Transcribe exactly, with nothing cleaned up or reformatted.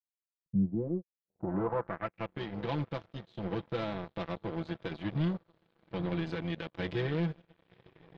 L'Europe a rattrapé une grande partie de son retard par rapport aux États-Unis pendant les années d'après-guerre.